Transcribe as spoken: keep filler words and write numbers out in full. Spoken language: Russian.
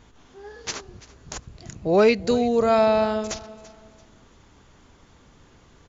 Ой, дура!